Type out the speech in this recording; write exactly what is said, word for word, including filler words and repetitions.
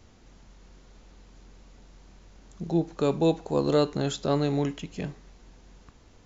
губка боб квадратные штаны мультики